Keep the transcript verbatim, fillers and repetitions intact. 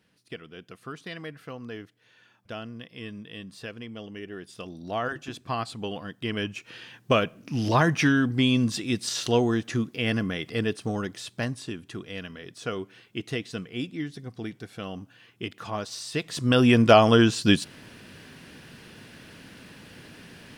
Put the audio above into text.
You know, the, the first animated film they've done in, in seventy millimeter. It's the largest possible image, but larger means it's slower to animate and it's more expensive to animate. So it takes them eight years to complete the film. It costs six million dollars. There's